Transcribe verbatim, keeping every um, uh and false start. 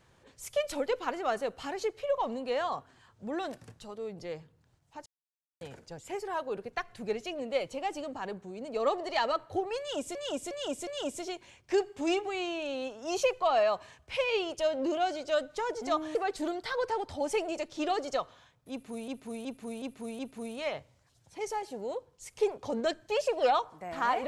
스킨 절대 바르지 마세요. 바르실 필요가 없는 게요. 물론 저도 이제 저 세수를 하고 이렇게 딱 두 개를 찍는데 제가 지금 바른 부위는 여러분들이 아마 고민이 있으니 있으니 있으니 있으신 그 부위 부위이실 거예요. 패이죠, 늘어지죠, 쪄지죠, 음. 주름 타고 타고 더 생기죠, 길어지죠. 이 부위, 이 부위, 이 부위, 이 부위, 이 부위에 세수하시고 스킨 건너뛰시고요. 네. 다